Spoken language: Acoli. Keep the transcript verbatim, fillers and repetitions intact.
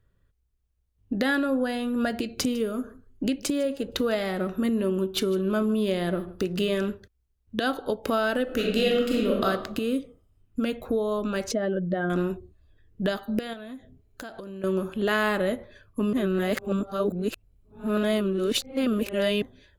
Dano weng ma gitiyo gitye ki twero me nongo cul ma myero pi gin dok opore pi gin ki luotgi me kwo macalo dano dok bene ka onongo lare